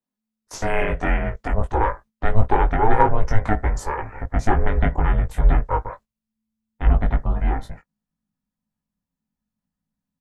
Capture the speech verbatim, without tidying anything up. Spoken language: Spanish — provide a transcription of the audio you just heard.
Sí, te, te gustará, te gustará, te va a dejar mucho en qué pensar, especialmente con la elección del Papa. Es lo que te podría decir.